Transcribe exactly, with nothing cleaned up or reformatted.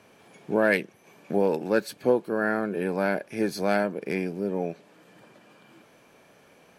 Right. Well, let's poke around his lab a little